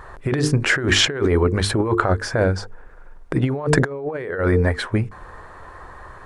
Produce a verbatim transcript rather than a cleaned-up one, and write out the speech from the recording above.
It isn't true, surely, what Mister Wilcox says, that you want to go away early next week?